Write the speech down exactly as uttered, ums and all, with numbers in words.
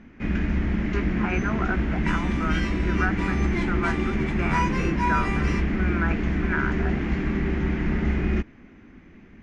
The title of the album is a reference to Leslie Van Beethoven's Moonlight Sonata.